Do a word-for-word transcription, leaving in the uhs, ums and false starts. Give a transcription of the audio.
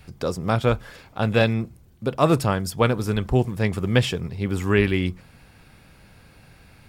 It doesn't matter. And then, but other times, when it was an important thing for the mission, he was really